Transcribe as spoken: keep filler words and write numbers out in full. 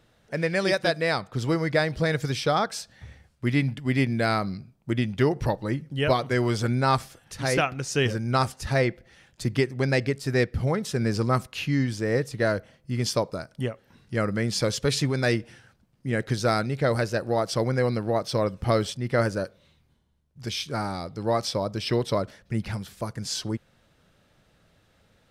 And they're nearly if at the, that now because when we game planning for the Sharks, we didn't we didn't um, we didn't do it properly. Yep. But there was enough tape. You're starting to see there's it. enough tape to get when they get to their points, and there's enough cues there to go. You can stop that. Yeah, you know what I mean. So especially when they, you know, because uh, Nico has that right side. When they're on the right side of the post, Nico has that the uh, the right side, the short side, but he comes fucking sweet.